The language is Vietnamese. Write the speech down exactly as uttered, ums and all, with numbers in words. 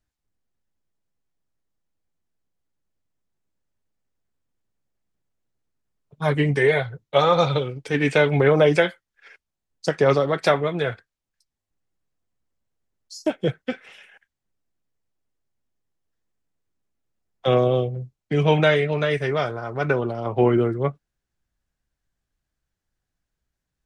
À, kinh tế à? Ờ, thế thì chắc mấy hôm nay chắc chắc kéo dõi bác Trăm lắm nhỉ. Ờ, nhưng hôm nay hôm nay thấy bảo là bắt đầu là hồi rồi đúng không?